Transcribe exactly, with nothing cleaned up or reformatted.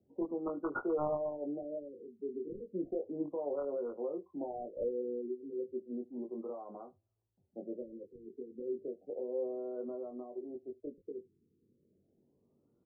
op het moment is het niveau heel erg leuk, maar het is natuurlijk een drama. Want we zijn natuurlijk bezig, nou ja, na de eerste stuk